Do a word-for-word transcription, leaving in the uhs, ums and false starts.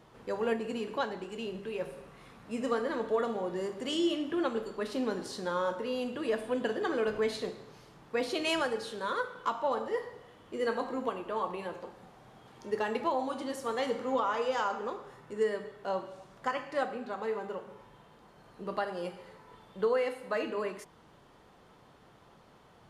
எவ்வளோ டிகிரி இருக்கோ அந்த டிகிரி இன்ட்டு எஃப். இது வந்து நம்ம போடும்போது த்ரீ இன்ட்டு நம்மளுக்கு கொஷின் வந்துடுச்சுன்னா த்ரீ இன்ட்டு எஃப்ன்றது நம்மளோட கொஷின் கொஷினே வந்துடுச்சுன்னா அப்போ வந்து இது நம்ம ப்ரூவ் பண்ணிட்டோம் அப்படின்னு அர்த்தம். இது கண்டிப்பாக ஹோமோஜினஸ் வந்தால் இது ப்ரூவ் ஆகவே ஆகணும். இது கரெக்டு அப்படின்ற மாதிரி வந்துடும். இப்போ பாருங்கள், to F by to X